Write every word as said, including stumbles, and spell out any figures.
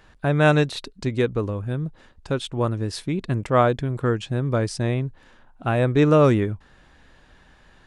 I managed to get below him, touched one of his feet, and tried to encourage him by saying, "I am below you."